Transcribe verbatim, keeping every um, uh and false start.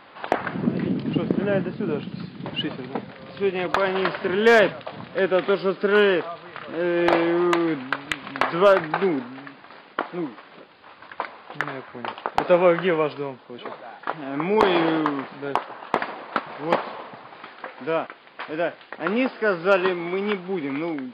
Что, стреляет до сюда, шифер, да? Сегодня по ним стреляет, это то, что стреляет, э, два, ну, ну, ну, я понял. Это где ваш дом, получается? Мой, да. Вот, да, это, они сказали, мы не будем, ну,